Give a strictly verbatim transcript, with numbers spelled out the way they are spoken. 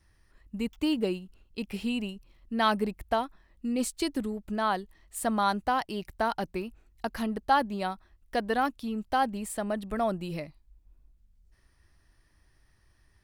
ਦਿੱਤੀ ਗਈ ਇਕਹਿਰੀ ਨਾਗਰਿਕਤਾ ਨਿਸ਼ਚਿਤ ਰੂਪ ਨਾਲ ਸਮਾਨਤਾ ਏਕਤਾ ਅਤੇ ਅਖੰਡਤਾ ਦੀਆਂ ਕਦਰਾਂ ਕੀਮਤਾਂ ਦੀ ਸਮਝ ਬਣਾਉਂਦੀ ਹੈ।